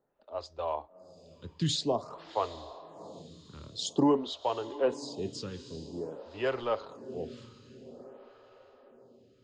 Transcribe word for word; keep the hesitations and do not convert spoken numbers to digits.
as daar 'n toeslag van uh, stroomspanning is, het sy van weer weerlig of